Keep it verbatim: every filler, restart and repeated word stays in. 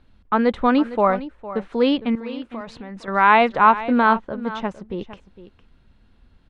On the twenty-fourth, the fleet and reinforcements arrived off the mouth of the Chesapeake.